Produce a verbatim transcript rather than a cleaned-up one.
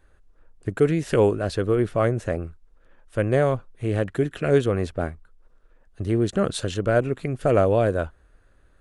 The goody thought that a very fine thing, for now he had good clothes on his back, and he was not such a bad-looking fellow either.